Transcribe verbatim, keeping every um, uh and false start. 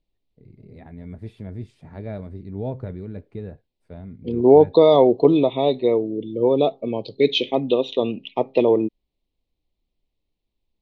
يعني مفيش مفيش حاجة، مفيش، الواقع بيقول لك كده، فاهم؟ الدكتورات. الواقع وكل حاجة، واللي هو لأ، ما أعتقدش حد أصلا حتى لو